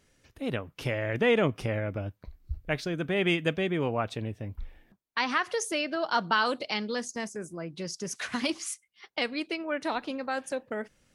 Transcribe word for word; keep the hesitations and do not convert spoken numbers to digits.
They don't care. They don't care about... Actually, the baby, the baby will watch anything. I have to say, though, about endlessness is like just describes everything we're talking about so perfectly.